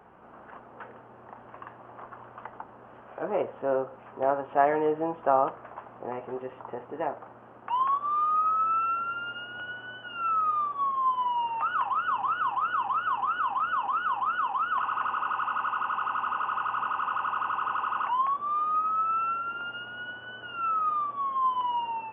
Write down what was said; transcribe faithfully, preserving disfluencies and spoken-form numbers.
Okay, so now the siren is installed, and I can just test it out.